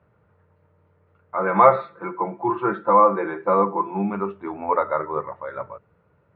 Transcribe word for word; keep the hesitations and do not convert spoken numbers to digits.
Además, el concurso estaba aderezado con números de humor a cargo de Rafaela Paz.